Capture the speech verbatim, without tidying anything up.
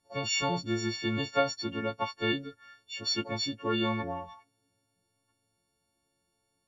Conscience des effets néfastes de l'apartheid sur ses concitoyens noirs.